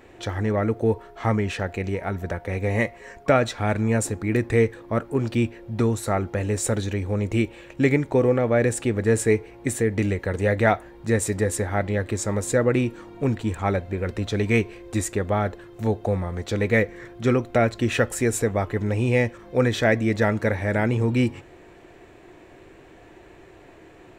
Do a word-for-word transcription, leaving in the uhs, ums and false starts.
चाहने वालों को हमेशा के लिए अलविदा कह गए हैं। ताज हार्निया से पीड़ित थे और उनकी दो साल पहले सर्जरी होनी थी, लेकिन कोरोना वायरस की वजह से इसे डिले कर दिया गया। जैसे जैसे हार्निया की समस्या बढ़ी, उनकी हालत बिगड़ती चली गई, जिसके बाद वो कोमा में चले गए। जो लोग ताज की शख्सियत से वाकिफ नहीं हैं, उन्हें शायद ये जानकर हैरानी होगी